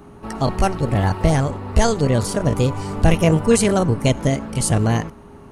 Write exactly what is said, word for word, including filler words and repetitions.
El port donarà pèl, pèl duré el sabater perquè em cusi la boqueta, que se m'ha